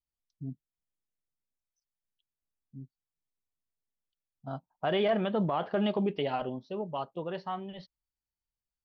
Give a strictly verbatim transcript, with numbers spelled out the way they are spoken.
हम्म, हम्म, हाँ, अरे यार मैं तो बात करने को भी तैयार हूँ उससे, वो बात तो करे सामने से।